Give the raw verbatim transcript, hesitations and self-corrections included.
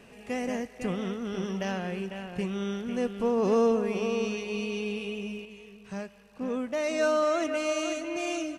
കരത്തുണ്ടായി തിന്നു പോയി ഹക്കുടയോനെ നീ